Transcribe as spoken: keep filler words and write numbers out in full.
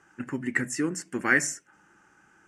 Publikationsbeweis